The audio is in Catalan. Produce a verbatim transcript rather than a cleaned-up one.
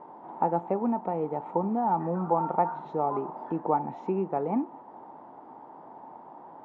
Agafeu una paella fonda amb un bon raig d'oli i quan estigui calent,